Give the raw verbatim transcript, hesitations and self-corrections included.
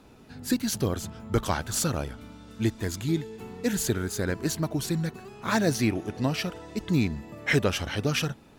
سيتي ستارز بقاعة السرايا. للتسجيل ارسل رسالة باسمك وسنك على صفر اتناشر اتنين حداشر حداشر